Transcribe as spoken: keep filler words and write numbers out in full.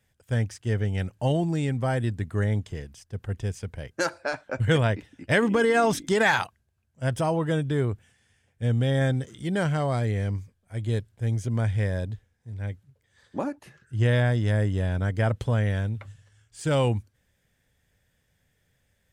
Thanksgiving and only invited the grandkids to participate. We're like, everybody else, get out. That's all we're going to do. And, man, you know how I am. I get things in my head. and I What? Yeah, yeah, yeah. And I got a plan. So